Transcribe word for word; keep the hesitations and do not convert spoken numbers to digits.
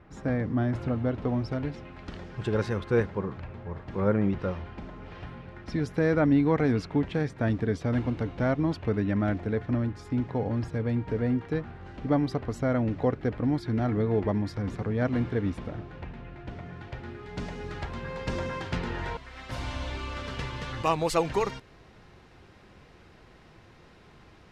Maestro Alberto González. Muchas gracias a ustedes por, por, por haberme invitado. Si usted, amigo Radio Escucha, está interesado en contactarnos, puede llamar al teléfono veinticinco once veinte veinte y vamos a pasar a un corte promocional, luego vamos a desarrollar la entrevista. Vamos a un corte.